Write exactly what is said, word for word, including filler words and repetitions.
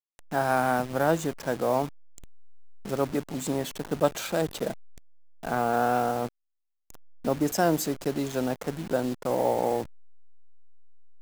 A w razie czego zrobię później jeszcze chyba trzecie. A no obiecałem sobie kiedyś, że na Kediben to